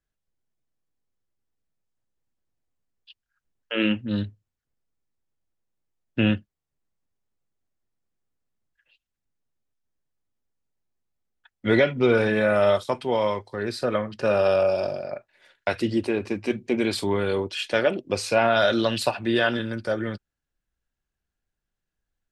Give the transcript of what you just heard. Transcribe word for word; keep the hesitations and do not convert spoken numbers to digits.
مم. مم. مم. بجد هي خطوة كويسة لو انت هتيجي ت- ت- تدرس و- وتشتغل. بس أنا اللي انصح بيه يعني ان انت قبل ما